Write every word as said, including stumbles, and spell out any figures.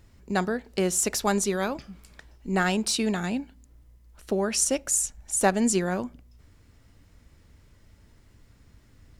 number is six one zero, nine two nine, four six seven zero.